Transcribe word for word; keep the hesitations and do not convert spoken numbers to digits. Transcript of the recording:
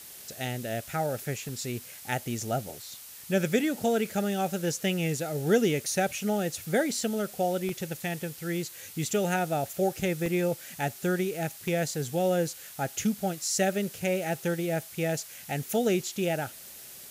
and uh, power efficiency at these levels. Now, the video quality coming off of this thing is uh, really exceptional. It's very similar quality to the Phantom threes. You still have uh, four K video at thirty F P S, as well as uh, two point seven K at thirty F P S, and Full H D at a